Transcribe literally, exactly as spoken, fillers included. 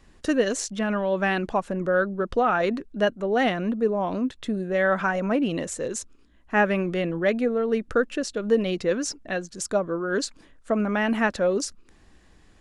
To this, General Van Poffenburgh replied that the land belonged to their High Mightinesses, having been regularly purchased of the natives, as discoverers, from the Manhattoes,